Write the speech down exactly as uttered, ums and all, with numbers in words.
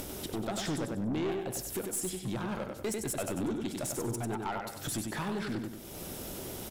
Und das schon seit mehr als vierzig Jahren. Ist es also möglich, dass wir uns eine Art physikalischen